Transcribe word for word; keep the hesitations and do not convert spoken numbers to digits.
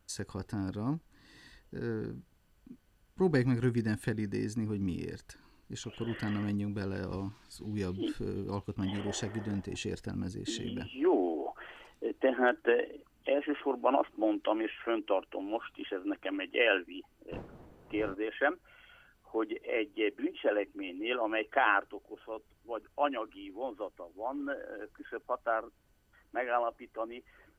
szeghatára. Próbáljuk meg röviden felidézni, hogy miért. És akkor utána menjünk bele az újabb alkotmánybírósági döntés értelmezésébe. Jó, tehát elsősorban azt mondtam, és fenntartom most is, ez nekem egy elvi kérdésem, hogy egy bűncselekménynél, amely kárt okozhat, vagy anyagi vonzata van, küszöbb határ megállapítani